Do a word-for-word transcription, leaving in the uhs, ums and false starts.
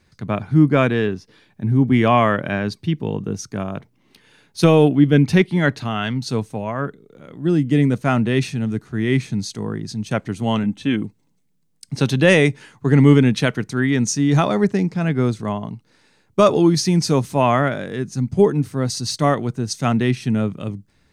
about who God is and who we are as people of this God. So we've been taking our time so far, uh, really getting the foundation of the creation stories in chapters one and two. So today, we're going to move into chapter three and see how everything kind of goes wrong. But what we've seen so far, it's important for us to start with this foundation of, of